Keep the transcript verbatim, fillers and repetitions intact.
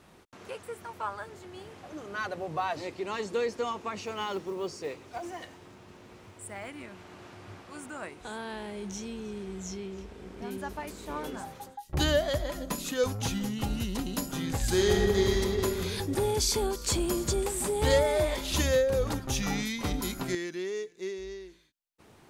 O que, que vocês estão falando de mim? Não, nada, bobagem. É que nós dois estamos apaixonados por você. Mas é. Sério? Os dois? Ai, Didi. Não nos apaixona. Deixa eu te dizer. Deixa eu te dizer. Deixa eu te querer.